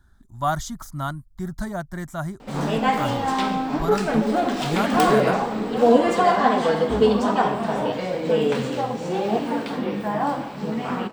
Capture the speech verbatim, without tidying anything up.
वार्षिक स्नान तीर्थयात्रेचाही उल्लेख आहे, परंतु या ठिकाणी